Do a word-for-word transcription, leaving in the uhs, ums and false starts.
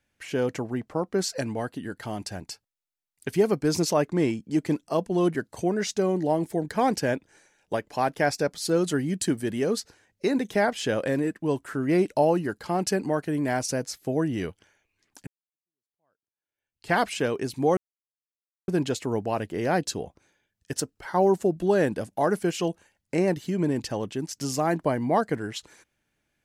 show to repurpose and market your content. If you have a business like me, you can upload your cornerstone long-form content, like podcast episodes or YouTube videos, into Capsho, and it will create all your content marketing assets for you. Capsho is more than just a robotic A I tool. It's a powerful blend of artificial and human intelligence designed by marketers